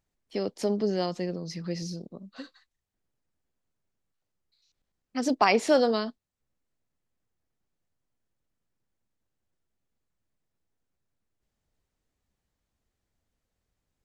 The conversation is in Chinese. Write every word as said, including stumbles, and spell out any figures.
就真不知道这个东西会是什么。它是白色的吗？